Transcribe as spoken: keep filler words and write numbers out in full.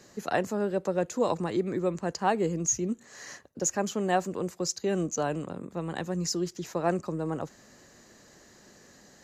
einfache Reparatur auch mal eben über ein paar Tage hinziehen. Das kann schon nervend und frustrierend sein, weil man einfach nicht so richtig vorankommt, wenn man auf